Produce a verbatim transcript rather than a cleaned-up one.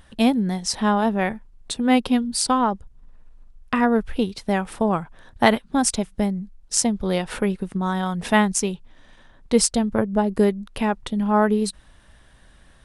in this, however, to make him sob. I repeat, therefore, that it must have been simply a freak of my own fancy, distempered by good Captain Hardy's